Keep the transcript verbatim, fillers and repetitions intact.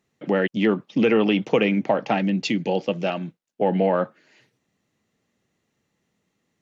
where you're literally putting part-time into both of them or more.